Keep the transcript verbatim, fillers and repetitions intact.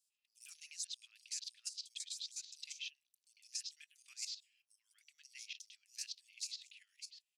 Nothing in this podcast constitutes a solicitation, investment advice, or recommendation to invest in any securities.